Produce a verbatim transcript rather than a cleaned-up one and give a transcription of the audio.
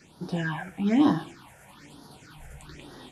And, uh, yeah.